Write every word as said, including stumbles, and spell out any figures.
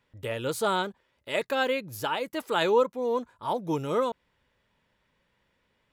डॅलसांत एकार एक जायते फ्लायओव्हर पळोवन हांव गोंदळ्ळों.